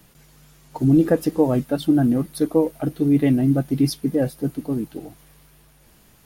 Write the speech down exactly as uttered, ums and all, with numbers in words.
Komunikatzeko gaitasuna neurtzeko hartu diren hainbat irizpide aztertuko ditugu.